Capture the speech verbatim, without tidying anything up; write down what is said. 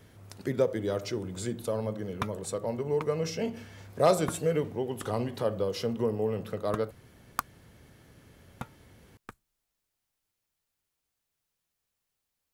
პირდაპირ არჩეული გზით წარმომადგენელი უმაღლეს საკანონმდებლო ორგანოში, რაზეც მე როგორც განვითარდა შემდგომი მოვლენები თქვენ კარგად